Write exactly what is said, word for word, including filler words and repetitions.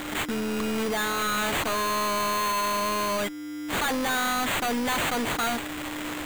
si, la, sol, fa, la, sol, la, sol, fa,